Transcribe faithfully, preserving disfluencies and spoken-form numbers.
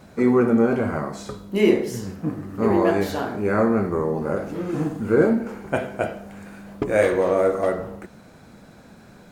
You were in the murder house? Yes. Mm-hmm. Very oh, much yeah. so. Yeah, I remember all that. Mm-hmm. Vern? Yeah, well, I, I